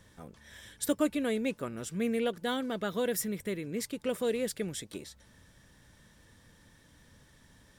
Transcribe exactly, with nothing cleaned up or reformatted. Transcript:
Στο κόκκινο η Μύκονος, mini lockdown με απαγόρευση νυχτερινής κυκλοφορίας και μουσικής.